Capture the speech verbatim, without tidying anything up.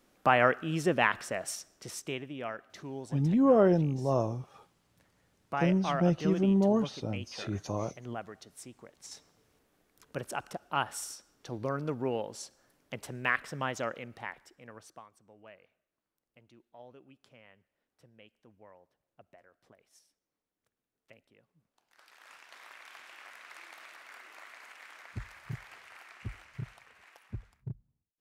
by our ease of access to state-of-the-art tools and technologies. When you are in love, by things our make even more sense, he thought, and leverage its secrets. But it's up to us to learn the rules and to maximize our impact in a responsible way and do all that we can to make the world a better place. Thank you.